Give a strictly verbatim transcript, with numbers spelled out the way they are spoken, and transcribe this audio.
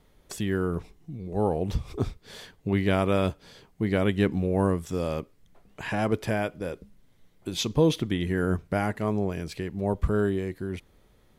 healthier world, we gotta we gotta get more of the habitat that is supposed to be here back on the landscape, more prairie acres.